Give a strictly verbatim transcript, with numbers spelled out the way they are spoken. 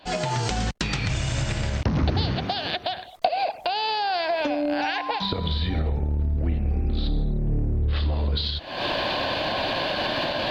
Sub-Zero wins. Flawless.